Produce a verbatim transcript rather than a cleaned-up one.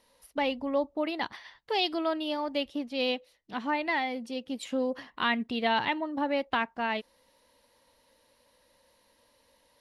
বা এগুলো পড়ি না। তো এগুলো নিয়েও দেখি যে হয় না যে কিছু আন্টিরা এমন ভাবে তাকায়